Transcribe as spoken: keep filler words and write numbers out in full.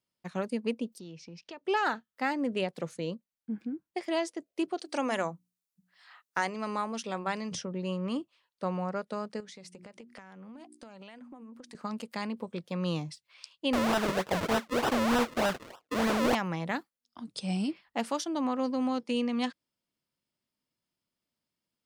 καθαρό διαβήτη κύησης και απλά κάνει διατροφή, mm-hmm. δεν χρειάζεται τίποτα τρομερό. Αν η μαμά όμως λαμβάνει ινσουλίνη, το μωρό τότε ουσιαστικά τι κάνουμε, το ελέγχουμε μήπως τυχόν και κάνει υπογλυκαιμίες. Είναι μια διαδικασία που είναι μία μέρα. Okay. Εφόσον το μωρό δούμε ότι είναι μια